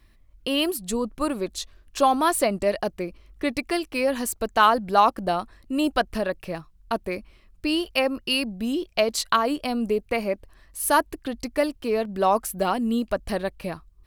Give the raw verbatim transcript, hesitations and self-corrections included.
AIIMS, Jodhpur ਵਿੱਚ trauma centre ਅਤੇ critical care ਹਸਪਤਾਲ ਬਲਾਕ ਦਾ ਨੀਂਹ ਪੱਥਰ ਰੱਖਿਆ ਅਤੇ ਪੀਐੱਮਏਬੀਐੱਚਆਈਐੱਮ ਦੇ ਤਹਿਤ ਸੱਤ ਕ੍ਰਿਟੀਕਲ ਕੇਅਰ ਬਲਾਕਸ ਦਾ ਨੀਂਹ ਪੱਥਰ ਰੱਖਿਆ।